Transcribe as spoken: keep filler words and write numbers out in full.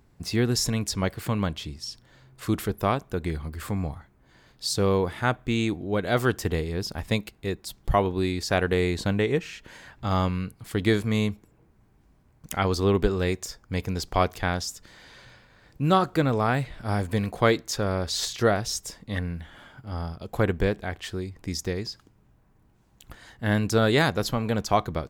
And you're listening to Microphone Munchies. Food for thought, they'll get you hungry for more. So happy whatever today is. I think it's probably Saturday, Sunday-ish. Um, forgive me. I was a little bit late making this podcast. Not gonna lie, I've been quite uh, stressed in uh, quite a bit, actually, these days. And uh, yeah, that's what I'm gonna talk about